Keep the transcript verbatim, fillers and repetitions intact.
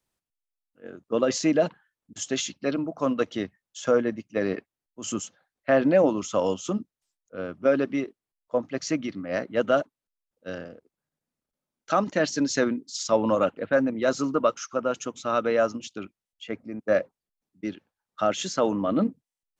Dolayısıyla müsteşriklerin bu konudaki söyledikleri husus her ne olursa olsun böyle bir komplekse girmeye ya da tam tersini savunarak efendim yazıldı bak şu kadar çok sahabe yazmıştır şeklinde bir karşı savunmanın